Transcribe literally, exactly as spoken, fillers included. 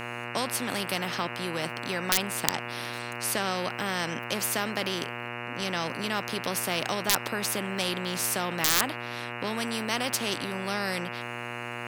ultimately going to help you with your mindset. So um, if somebody, you know, you know, people say, oh, that person made me so mad. Well, when you meditate, you learn